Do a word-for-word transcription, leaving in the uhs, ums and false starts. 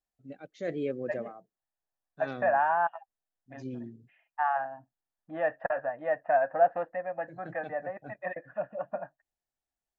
अपने अक्षर ही है वो जवाब। अक्षर, हाँ। हाँ जी। बिल्कुल। हाँ, ये अच्छा था, ये अच्छा था, थोड़ा सोचने पे मजबूर कर दिया था इसने मेरे को।